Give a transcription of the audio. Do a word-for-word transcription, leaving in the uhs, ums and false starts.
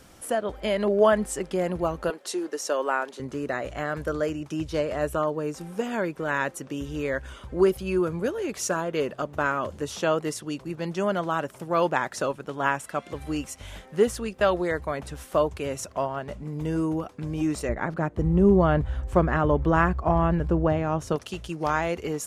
Settle in once again. Welcome to the Soul Lounge. Indeed, I am the Lady D J. As always, very glad to be here with you and really excited about the show this week. We've been doing a lot of throwbacks over the last couple of weeks. This week, though, we are going to focus on new music. I've got the new one from Aloe Blacc on the way. Also, Keke Wyatt is